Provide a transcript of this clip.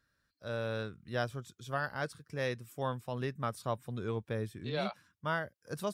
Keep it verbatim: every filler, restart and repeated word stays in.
uh, ja, soort zwaar uitgeklede vorm van lidmaatschap van de Europese Unie. Ja. Maar het was